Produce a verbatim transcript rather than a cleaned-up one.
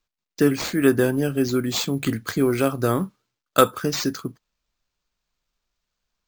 Telle fut la dernière résolution qu'il prit au jardin, après s'être